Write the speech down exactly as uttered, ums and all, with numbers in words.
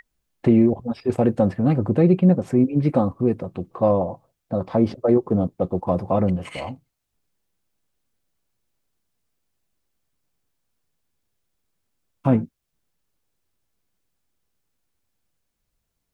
っていうお話でされてたんですけど、何か具体的になんか睡眠時間増えたとか、なんか代謝が良くなったとか、とかあるんですか？はい。